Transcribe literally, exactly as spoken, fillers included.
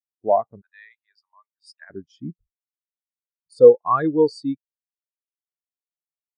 flock on the day, he is among the scattered sheep. So I will seek